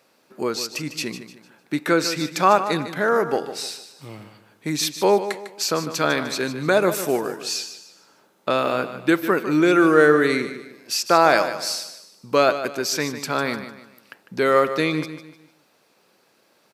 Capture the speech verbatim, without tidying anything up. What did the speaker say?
was teaching, because he taught in parables. He spoke sometimes in metaphors, uh, different literary styles, but at the same time, there are things